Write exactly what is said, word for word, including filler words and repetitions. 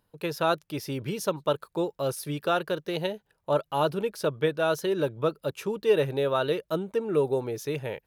के साथ किसी भी संपर्क को अस्वीकार करते हैं और आधुनिक सभ्यता से लगभग अछूते रहने वाले अंतिम लोगों में से हैं।